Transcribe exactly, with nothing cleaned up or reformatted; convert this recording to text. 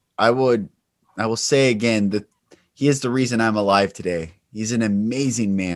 I would, I will say again that he is the reason I'm alive today. He's an amazing man.